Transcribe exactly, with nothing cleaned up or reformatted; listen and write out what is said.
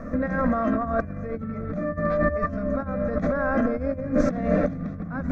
Now my heart's aching, it's about to drive me insane.